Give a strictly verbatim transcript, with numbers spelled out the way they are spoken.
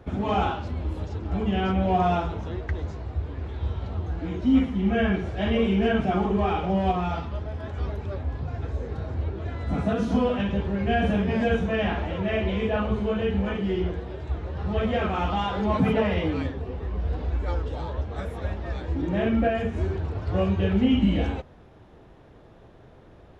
Wa Munyamoa. The chief imams, any imams are successful entrepreneurs and businessmen, and then you need to go to Magi, Moya Baba, Mopi. Members from the media.